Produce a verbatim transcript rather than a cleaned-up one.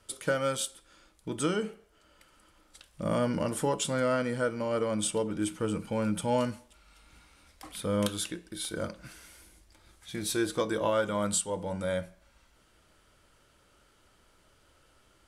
Chemist will do. Um, unfortunately, I only had an iodine swab at this present point in time, so I'll just get this out. As you can see, it's got the iodine swab on there.